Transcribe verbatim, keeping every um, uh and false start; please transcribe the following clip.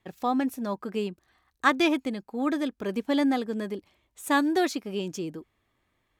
Performance നോക്കുകയും അദ്ദേഹത്തിന് കൂടുതൽ പ്രതിഫലം നൽകുന്നതിൽ സന്തോഷിക്കുകയും ചെയ്തു.